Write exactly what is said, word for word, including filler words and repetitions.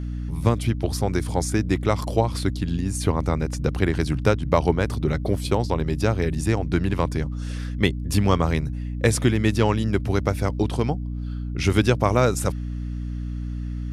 vingt-huit pour cent des Français déclarent croire ce qu'ils lisent sur Internet, d'après les résultats du baromètre de la confiance dans les médias réalisé en deux mille vingt et un. Mais dis-moi Marine, est-ce que les médias en ligne ne pourraient pas faire autrement ? Je veux dire par là, ça...